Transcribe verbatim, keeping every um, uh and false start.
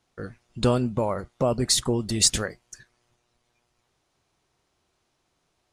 Dunbar Public School District.